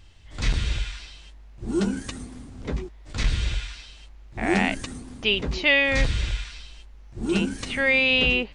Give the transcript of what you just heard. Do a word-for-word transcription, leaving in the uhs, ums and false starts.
Alright, D two, D three,